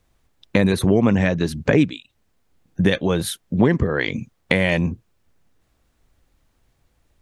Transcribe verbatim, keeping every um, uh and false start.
and this woman had this baby that was whimpering, and